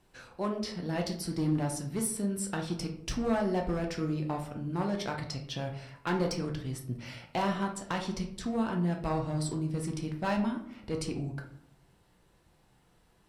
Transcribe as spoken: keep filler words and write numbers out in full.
und leitet zudem das Wissensarchitektur Laboratory of Knowledge Architecture an der T U Dresden. Er hat Architektur an der Bauhaus-Universität Weimar, der T U